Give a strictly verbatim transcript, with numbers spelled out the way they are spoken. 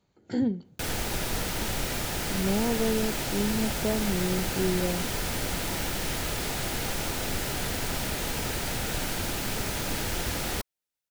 Новая кинокомедия.